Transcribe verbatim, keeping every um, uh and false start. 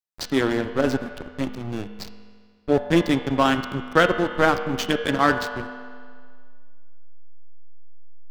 exterior resident of painting needs. Full painting combines incredible craftsmanship and artistry